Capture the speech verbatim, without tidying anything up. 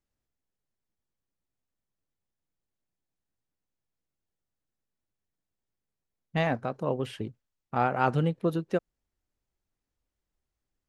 হ্যাঁ, তা তো অবশ্যই। আর আধুনিক প্রযুক্তি